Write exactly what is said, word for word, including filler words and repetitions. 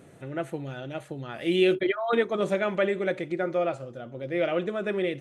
Una fumada, una fumada. Y lo que yo odio cuando sacan películas que quitan todas las otras. Porque te digo, la última Terminator